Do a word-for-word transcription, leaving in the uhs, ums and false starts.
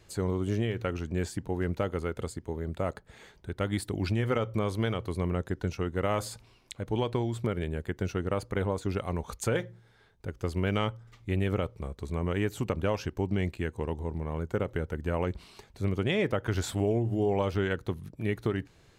Ono totiž nie je tak, že dnes si poviem tak a zajtra si poviem tak. To je takisto už nevratná zmena. To znamená, keď ten človek raz, aj podľa toho usmernenia, keď ten človek raz prehlásil, že áno, chce, tak tá zmena je nevratná. To znamená, je, sú tam ďalšie podmienky, ako rok hormonálnej terapie a tak ďalej. To znamená, to nie je také, že svoj vôľa, že jak to niektorí